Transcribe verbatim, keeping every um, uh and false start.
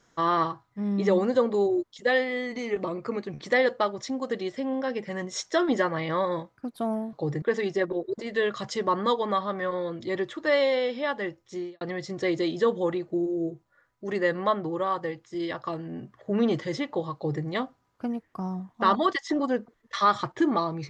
아 이제 음. 어느 정도 기다릴 만큼은 좀 기다렸다고 친구들이 생각이 되는 시점이잖아요. 그죠. 거든. 그래서 이제 뭐 어디를 같이 만나거나 하면 얘를 초대해야 될지 아니면 진짜 이제 잊어버리고 우리 넷만 놀아야 될지 약간 고민이 되실 것 같거든요. 그니까. 아. 나머지 친구들 다 같은 마음이시